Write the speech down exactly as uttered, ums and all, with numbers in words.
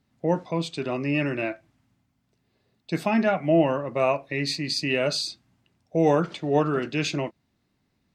or posted on the Internet. To find out more about A C C S or to order additional